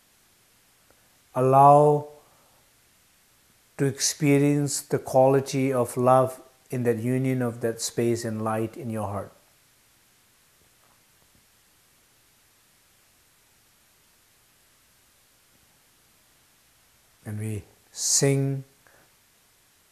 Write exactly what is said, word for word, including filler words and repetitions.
Allow to experience the quality of love in that union of that space and light in your heart. And we sing